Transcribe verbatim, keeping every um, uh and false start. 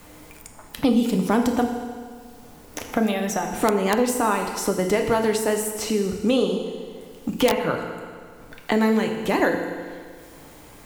And he confronted them. From the other side. From the other side. So the dead brother says to me, get her. And I'm like, get her?